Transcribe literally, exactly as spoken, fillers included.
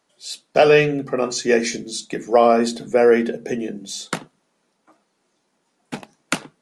Spelling pronunciations give rise to varied opinions.